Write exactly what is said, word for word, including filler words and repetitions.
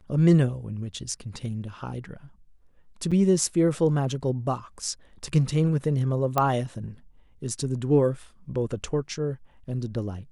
a minnow in which is contained a hydra. To be this fearful magical box, to contain within him a leviathan, is to the dwarf both a torture and a delight.